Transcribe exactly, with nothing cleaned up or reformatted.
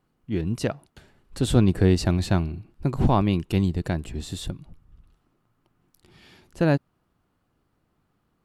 圆角。这时候你可以想想那个画面给你的感觉是什么。再来，